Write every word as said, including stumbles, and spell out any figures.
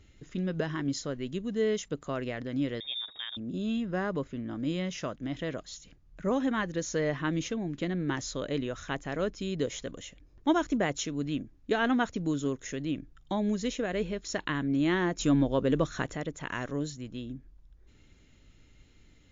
فیلم به همین سادگی بودش، به کارگردانی رضا رحیمی و با فیلمنامه شادمهر راستی. راه مدرسه همیشه ممکنه مسائل یا خطراتی داشته باشه. ما وقتی بچه بودیم یا الان وقتی بزرگ شدیم، آموزشی برای حفظ امنیت یا مقابله با خطر تعرض دیدیم؟